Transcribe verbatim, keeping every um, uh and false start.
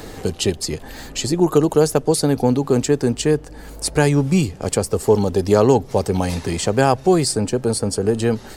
percepție. Și sigur că lucrurile astea pot să ne conducă încet, încet spre a iubi această formă de dialog, poate mai întâi, și abia apoi să începem să înțelegem